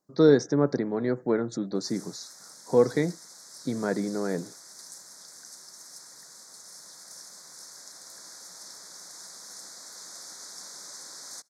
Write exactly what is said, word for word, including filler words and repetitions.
Fruto de este matrimonio fueron sus dos hijos, Jorge y Marie Noël.